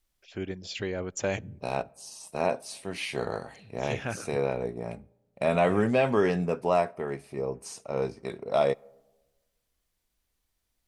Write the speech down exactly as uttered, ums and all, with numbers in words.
food industry, I would say. That's that's for sure. Yeah, I can Yeah. say that again. And I Yeah. remember in the blackberry fields, I was I